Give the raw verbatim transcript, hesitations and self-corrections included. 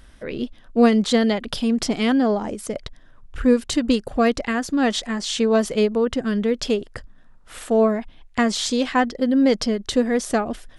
when Janet came to analyze it, proved to be quite as much as she was able to undertake. For, as she had admitted to herself,